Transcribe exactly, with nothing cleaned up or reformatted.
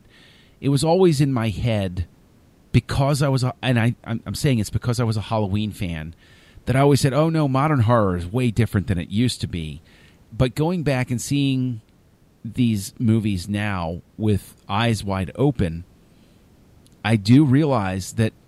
it was always in my head because I was, a, and I, I'm saying it's because I was a Halloween fan, that I always said, oh no, modern horror is way different than it used to be. But going back and seeing these movies now with eyes wide open, I do realize that